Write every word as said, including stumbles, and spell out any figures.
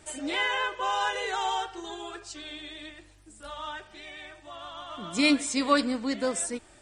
С неба льет лучи, запевай. День сегодня выдался